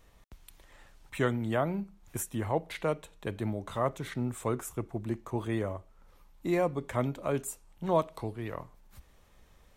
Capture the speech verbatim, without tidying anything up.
Pjöngjang ist die Hauptstadt der Demokratischen Volksrepublik Korea, eher bekannt als Nordkorea.